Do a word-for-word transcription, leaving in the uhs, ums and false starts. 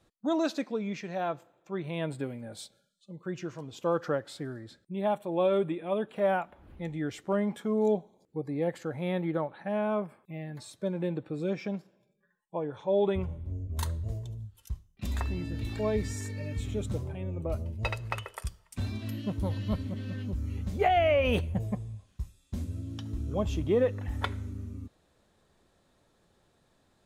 Realistically, you should have three hands doing this. Some creature from the Star Trek series. You have to load the other cap into your spring tool with the extra hand you don't have and spin it into position while you're holding these in place. It's just a pain in the butt. Yay! Once you get it,